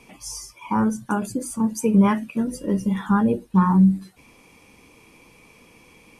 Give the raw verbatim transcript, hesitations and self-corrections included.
It has also some significance as a honey plant.